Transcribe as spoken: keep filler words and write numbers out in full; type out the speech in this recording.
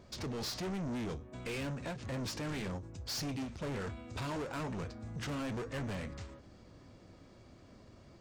adjustable steering wheel, A M F M stereo, C D player, power outlet, driver airbag.